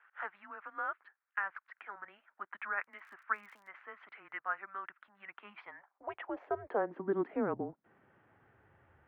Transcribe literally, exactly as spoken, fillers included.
Have you ever loved? Asked Kilmeny, with the directness of phrasing necessitated by her mode of communication, which was sometimes a little terrible.